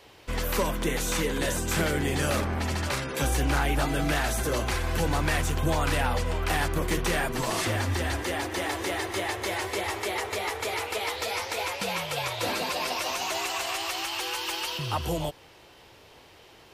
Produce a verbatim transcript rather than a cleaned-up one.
Fuck that shit, let's turn it up. Cause tonight I'm the master. Pull my magic wand out, abracadabra. I pull my